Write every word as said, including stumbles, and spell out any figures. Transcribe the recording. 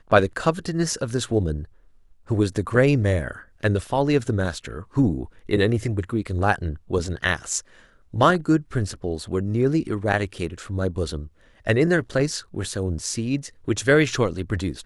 by the covetousness of this woman, who was the grey mare, and the folly of the master, who, in anything but Greek and Latin, was an ass, my good principles were nearly eradicated from my bosom, and in their place were sown seeds which very shortly produced